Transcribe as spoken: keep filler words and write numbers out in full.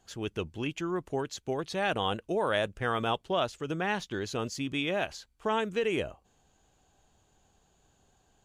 with the Bleacher Report Sports add-on or add Paramount Plus for the Masters on C B S. Prime Video.